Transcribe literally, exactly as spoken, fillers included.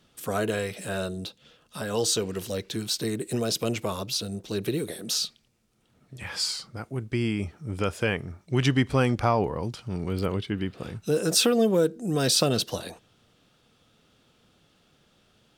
Friday, and I also would have liked to have stayed in my SpongeBob's and played video games. Yes, that would be the thing. Would you be playing Pal World? Was that what you'd be playing? That's certainly what my son is playing.